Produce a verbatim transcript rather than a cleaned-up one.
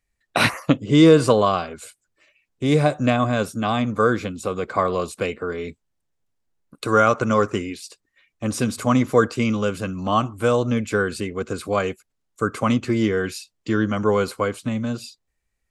He is alive. He ha- now has nine versions of the Carlos Bakery throughout the Northeast, and since twenty fourteen lives in Montville, New Jersey with his wife for twenty-two years. Do you remember what his wife's name is?